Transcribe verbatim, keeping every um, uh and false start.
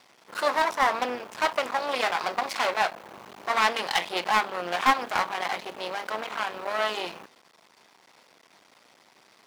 คือห้องซ้อมมันถ้าเป็นห้องเรียนอ่ะมันต้องใช้แบบประมาณหนึ่งอาทิตย์อ่ะมึงแล้วถ้ามึงจะเอาภายในอาทิตย์นี้มันก็ไม่ทันเว้ย